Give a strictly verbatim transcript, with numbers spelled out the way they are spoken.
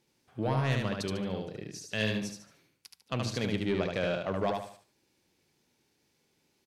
why am I doing all this? And I'm just going to give you like a, a rough